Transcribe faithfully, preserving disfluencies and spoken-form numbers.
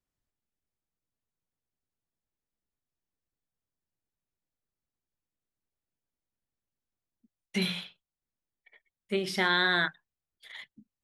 Sí, sí, ya.